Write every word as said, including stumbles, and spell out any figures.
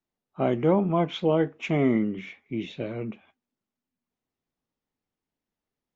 "I don't much like change," he said.